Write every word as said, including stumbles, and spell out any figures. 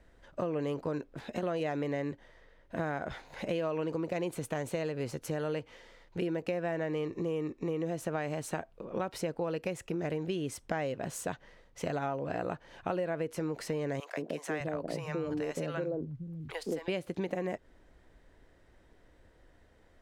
ollut niin kuin elonjääminen ää, ei ollut niin kuin mikään itsestäänselvyys. Että siellä oli viime keväänä niin, niin, niin yhdessä vaiheessa lapsia kuoli keskimäärin viisi päivässä siellä alueella aliravitsemuksiin ja näihin kaikkiin sairauksiin ja muuta. Ja silloin just sen viestit, mitä ne